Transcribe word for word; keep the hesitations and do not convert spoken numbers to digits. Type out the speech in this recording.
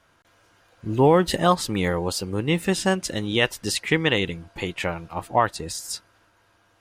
Lord Ellesmere was a munificent and yet discriminating patron of artists.